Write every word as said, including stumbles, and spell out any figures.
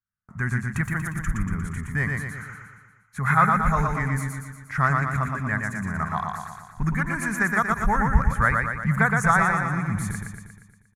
There's a difference between those two things. So how do the Pelicans try and become the next Atlanta Hawks? Well, the good news is they've got the core in place, right? You've got Zion Williamson.